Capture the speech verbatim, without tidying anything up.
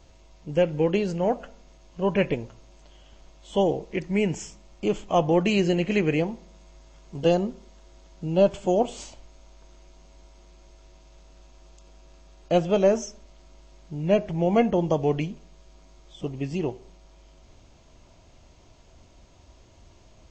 that body is not rotating. So it means if a body is in equilibrium, then net force as well as net moment on the body should be zero.